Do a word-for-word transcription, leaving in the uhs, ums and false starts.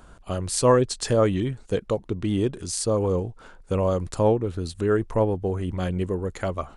I am sorry to tell you that Doctor Beard is so ill that I am told it is very probable he may never recover.